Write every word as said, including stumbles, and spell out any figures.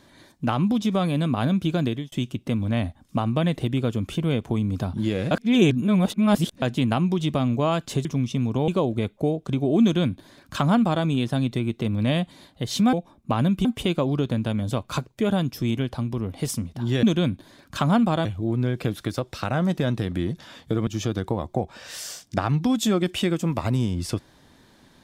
남부지방에는 많은 비가 내릴 수 있기 때문에 만반의 대비가 좀 필요해 보입니다. 예. 까지 남부지방과 제주 중심으로 비가 오겠고 그리고 오늘은 강한 바람이 예상이 되기 때문에 심하고 많은 피해가 우려된다면서 각별한 주의를 당부를 했습니다. 예. 오늘은 강한 바람 네, 오늘 계속해서 바람에 대한 대비 여러분 주셔야 될 것 같고 남부 지역에 피해가 좀 많이 있었